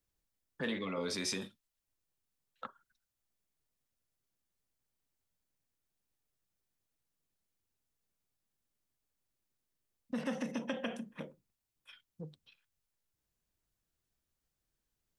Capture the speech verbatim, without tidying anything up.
Pericolosi, sì.